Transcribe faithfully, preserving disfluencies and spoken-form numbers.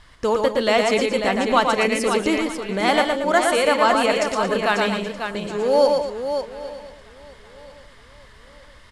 தோட்டத்துல செடிக்கு தண்ணி பாய்ச்சறேன்னு சொல்லிட்டு மேல பூரா சேர வாரி இறச்சிட்டு வந்திருக்கானே. ஐயோ,